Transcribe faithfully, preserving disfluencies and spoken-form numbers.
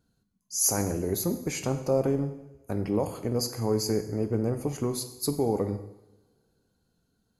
Seine Lösung bestand darin, ein Loch in das Gehäuse neben dem Verschluss zu bohren.